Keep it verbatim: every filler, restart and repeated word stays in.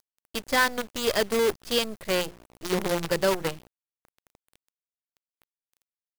ꯏꯆꯥꯅꯨꯄꯤ ꯑꯗꯨ ꯆꯦꯟꯈ꯭ꯔꯦ, ꯂꯨꯍꯣꯡꯒꯗꯧꯔꯦ꯫